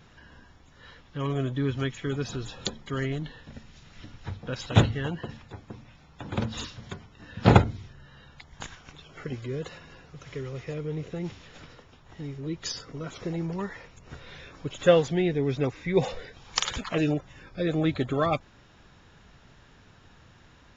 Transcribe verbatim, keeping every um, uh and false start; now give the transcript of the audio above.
Now what I'm going to do is make sure this is drained as best I can. Which is pretty good. I don't think I really have anything, any leaks left anymore, which tells me there was no fuel. I didn't, I didn't leak a drop.